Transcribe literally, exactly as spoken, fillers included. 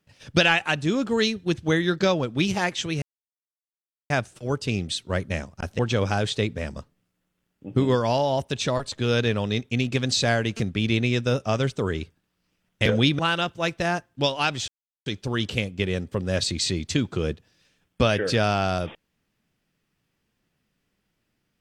But I, I do agree with where you're going. We actually have four teams right now. I think Georgia, Ohio State, Bama, mm-hmm. who are all off the charts good and on any given Saturday can beat any of the other three. And yeah. we line up like that. Well, obviously three can't get in from the S E C. Two could. But sure. uh,